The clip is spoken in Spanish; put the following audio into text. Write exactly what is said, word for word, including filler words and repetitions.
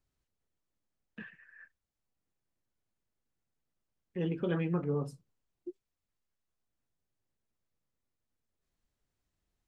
Elijo la misma que vos.